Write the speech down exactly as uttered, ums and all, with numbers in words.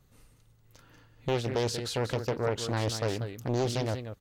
Here's a basic circuit that works nicely. I'm using a